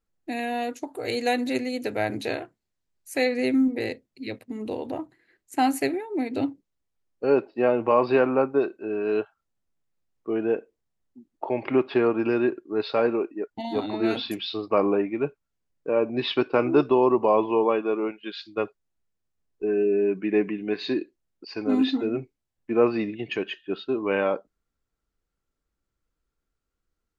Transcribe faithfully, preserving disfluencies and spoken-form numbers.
Ee, çok eğlenceliydi bence. Sevdiğim bir yapımdı o da. Sen seviyor muydun? Evet, yani bazı yerlerde e, böyle komplo teorileri vesaire ya- Aa, yapılıyor evet. Simpsons'larla ilgili. Yani nispeten de doğru, bazı olayları öncesinden e, bilebilmesi Hı hı. senaristlerin biraz ilginç açıkçası, veya